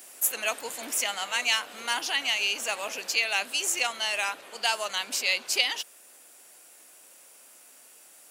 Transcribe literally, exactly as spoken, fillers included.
W tym roku funkcjonowania marzenia jej założyciela, wizjonera udało nam się ciężko.